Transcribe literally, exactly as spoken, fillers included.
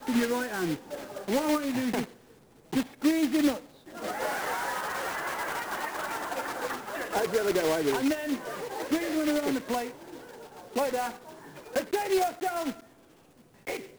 in your right hand. And what I want you to do is just, just squeeze your nuts. How'd you ever get away with it? And then squeeze one around the plate, like that. And say to yourself, it's